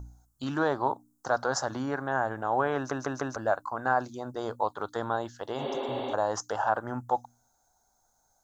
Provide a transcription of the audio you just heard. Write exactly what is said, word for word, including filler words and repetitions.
Y luego trato de salirme, a dar una vuelta, hablar con alguien de otro tema diferente para despejarme un poco.